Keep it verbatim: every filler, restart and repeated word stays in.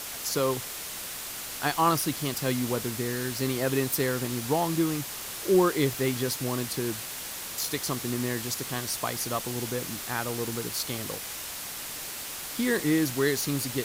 So I honestly can't tell you whether there's any evidence there of any wrongdoing, or if they just wanted to stick something in there just to kind of spice it up a little bit and add a little bit of scandal. Here is where it seems to get